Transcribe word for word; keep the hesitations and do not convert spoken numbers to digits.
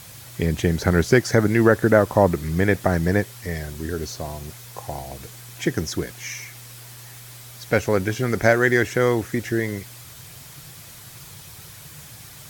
And James Hunter six have a new record out called Minute by Minute, and we heard a song called Chicken Switch. Special edition of the Pat Radio Show featuring